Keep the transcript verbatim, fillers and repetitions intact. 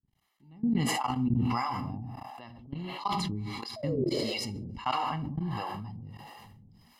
Known as Aluminium Browner, their plain pottery was built using the pearl and anvil method.